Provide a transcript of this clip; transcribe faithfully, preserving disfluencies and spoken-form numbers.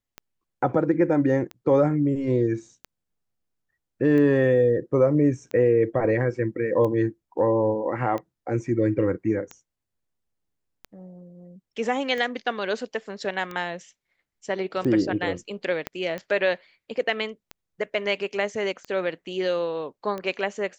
Aparte que también todas mis, eh, todas mis eh, parejas siempre, o mis, o, ajá, han sido introvertidas. Mm, quizás en el ámbito amoroso te funciona más salir con Sí, personas intro, introvertidas, pero es que también depende de qué clase de extrovertido, con qué clase de